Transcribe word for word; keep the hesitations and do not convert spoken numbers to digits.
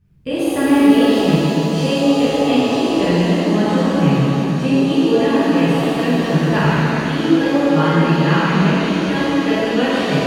इस समय देश में छह एलएनजी टर्मिनल मौजूद हैं, जिनकी पुनःगैसीकरण क्षमता तीन करोड़ बानवे लाख मेट्रिक टन प्रति वर्ष है।